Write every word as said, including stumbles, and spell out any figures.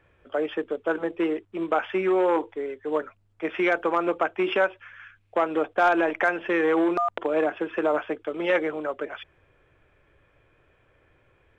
Me parece totalmente invasivo que, que bueno, que siga tomando pastillas cuando está al alcance de uno poder hacerse la vasectomía, que es una operación.